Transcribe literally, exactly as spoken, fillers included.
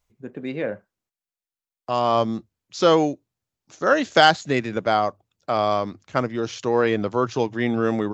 Good to be here. Um, so very fascinated about um, kind of your story in the virtual green room. We were